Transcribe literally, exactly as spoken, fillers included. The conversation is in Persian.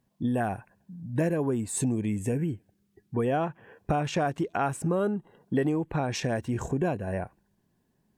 لە دەرەوەی سنووری زەوی. بۆیە پاشایەتی ئاسمان لە نێو پاشایەتی خودادایە.